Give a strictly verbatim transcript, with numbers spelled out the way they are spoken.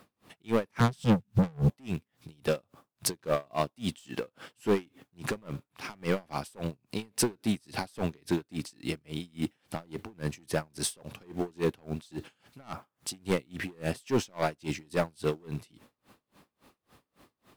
因为它是绑定你的这个呃地址的，所以你根本它没办法送，因为这个地址它送给这个地址也没意义，然后也不能去这样子送推播这些通知。那今天 E P N S 就是要来解决这样子的问题。